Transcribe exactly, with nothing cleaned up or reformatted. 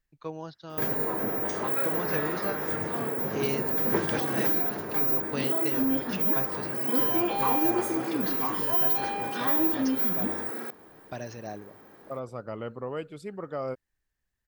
cómo son, cómo se usa en personajes que uno puede tener mucho impacto sin siquiera pensar mucho, sin siquiera estarse esforzando demasiado para, para hacer algo. Para sacarle provecho, sí, porque